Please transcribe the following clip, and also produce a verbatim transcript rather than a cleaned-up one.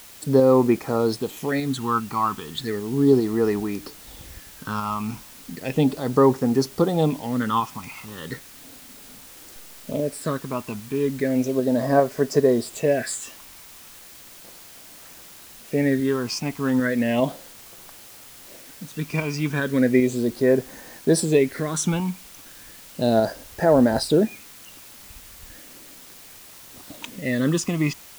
though, because the frames were garbage. They were really, really weak. Um, I think I broke them just putting them on and off my head. Well, let's talk about the big guns that we're going to have for today's test. If any of you are snickering right now, it's because you've had one of these as a kid. This is a Crosman uh, Power Master. And I'm just going to be